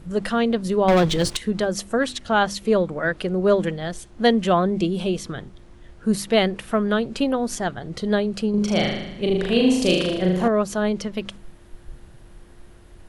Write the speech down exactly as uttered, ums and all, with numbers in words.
the kind of zoologist who does first-class field work in the wilderness than John D. Haseman, who spent from nineteen oh seven to nineteen ten in painstaking and thorough scientific